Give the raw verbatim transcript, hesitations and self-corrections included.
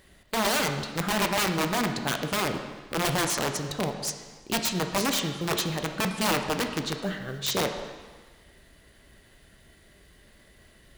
In the end, the hired men were warned about the valley, and the hillsides and tops, each in a position from which he had a good view of the wreckage of the Han ship.